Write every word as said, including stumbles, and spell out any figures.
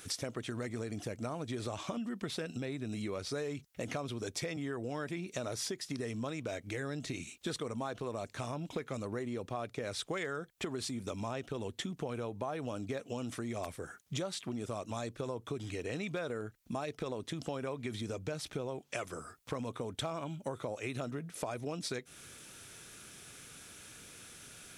Its temperature regulating technology is one hundred percent made in the U S A and comes with a ten-year warranty and a sixty-day money-back guarantee. Just go to my pillow dot com, click on the radio podcast square to receive the MyPillow two point oh buy one, get one free offer. Just when you thought MyPillow couldn't get any better, MyPillow two point oh gives you the best pillow ever. Promo code TOM or call eight hundred, five one six